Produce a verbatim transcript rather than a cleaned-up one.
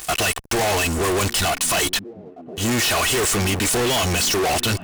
unlike brawling where one cannot fight. You shall hear from me before long, Mister Walton.